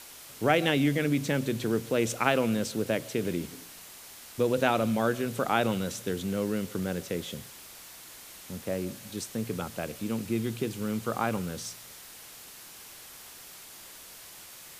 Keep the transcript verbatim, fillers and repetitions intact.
Right now, you're going to be tempted to replace idleness with activity. But without a margin for idleness, there's no room for meditation. Okay, just think about that. If you don't give your kids room for idleness,